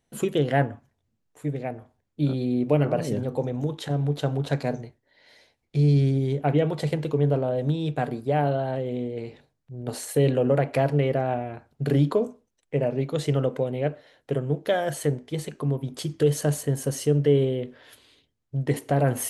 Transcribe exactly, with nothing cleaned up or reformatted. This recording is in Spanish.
Fui vegano, fui vegano. Ah, Y bueno, el ah, ya. brasileño come mucha, mucha, mucha carne. Y había mucha gente comiendo al lado de mí, parrillada, eh, no sé, el olor a carne era rico, era rico, si no lo puedo negar, pero nunca sentí ese como bichito, esa sensación de, de estar ansioso